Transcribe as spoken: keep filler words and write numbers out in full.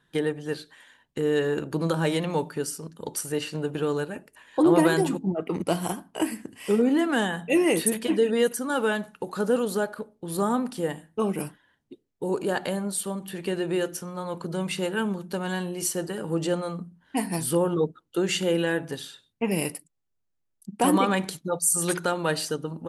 Gelebilir. Ee, bunu daha yeni mi okuyorsun otuz yaşında biri olarak? Onu Ama ben de ben çok okumadım daha. öyle mi? Evet, Türk Edebiyatı'na ben o kadar uzak uzağım ki. doğru. O ya en son Türk Edebiyatı'ndan okuduğum şeyler muhtemelen lisede hocanın zorla okuttuğu şeylerdir. Evet, ben de Tamamen kitapsızlıktan başladım.